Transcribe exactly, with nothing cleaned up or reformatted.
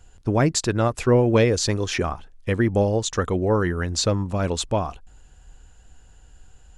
The Whites did not throw away a single shot. Every ball struck a warrior in some vital spot.